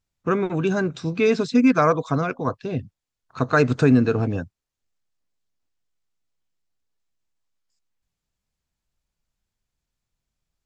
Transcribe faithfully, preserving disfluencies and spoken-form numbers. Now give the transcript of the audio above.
그러면 우리 한 두 개에서 세 개 나라도 가능할 것 같아. 가까이 붙어 있는 대로 하면.